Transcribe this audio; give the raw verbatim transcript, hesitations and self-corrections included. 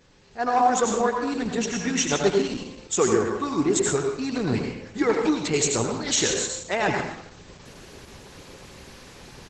and offers a more even distribution of the heat, so your food is cooked evenly. Your food tastes delicious, and